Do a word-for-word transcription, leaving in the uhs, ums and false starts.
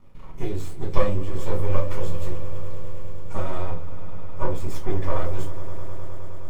is the dangers of electricity. Uh, obviously screwdrivers